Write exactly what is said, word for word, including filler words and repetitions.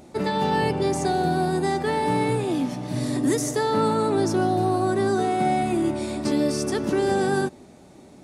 The darkness of the grave, the stone was rolled away just to prove